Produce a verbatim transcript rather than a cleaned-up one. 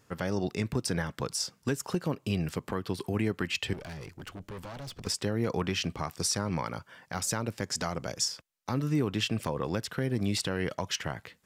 Available inputs and outputs. Let's click on In for Pro Tools Audio Bridge two A, which will provide us with a stereo audition path for SoundMiner, our sound effects database. Under the audition folder, let's create a new stereo aux track.